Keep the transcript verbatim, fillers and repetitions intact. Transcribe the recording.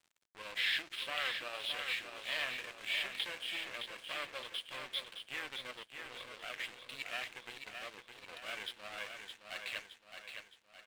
will shoot fireballs at you, and if it shoots at you and the fireball explodes, the gear that never blew, it will actually deactivate the motherboard. That is why I kept, I kept, I